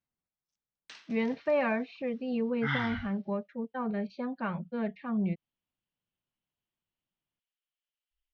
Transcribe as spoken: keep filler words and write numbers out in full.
袁飞儿是第一位在韩国出道的香港歌唱女。